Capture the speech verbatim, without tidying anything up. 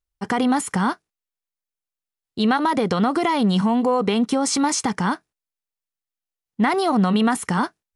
わかりますか？今までどのぐらい日本語を勉強しましたか？何を飲みますか？